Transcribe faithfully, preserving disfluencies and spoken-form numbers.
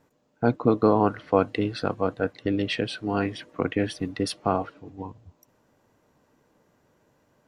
I could go on for days about the delicious wines produced in this part of the world.